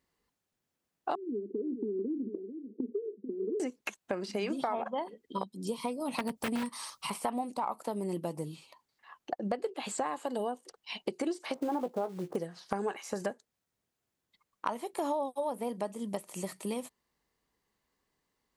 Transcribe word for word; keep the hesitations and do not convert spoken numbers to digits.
فمش دي هينفع بقى. حاجة آه، دي حاجة والحاجة التانية حاسّاه ممتع أكتر من البادل. البادل باحسّها عارفة اللي هو التنس باحس إن أنا باترَد كده، فاهمة الإحساس ده؟ على فكرة هو، هو زي البادل بس الاختلاف